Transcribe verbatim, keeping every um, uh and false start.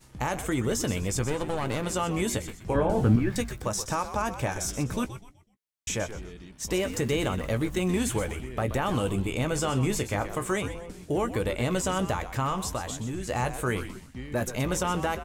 Ad-free listening is available on Amazon Music for all the music plus top podcasts, including Stay up to date on everything newsworthy by downloading the Amazon Music app for free, or go to amazon dot com slash news ad free. That's amazon dot com